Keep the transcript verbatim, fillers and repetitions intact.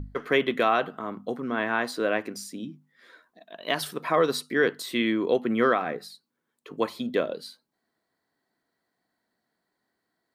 I prayed to God, um, open my eyes so that I can see. Ask for the power of the Spirit to open your eyes to what He does.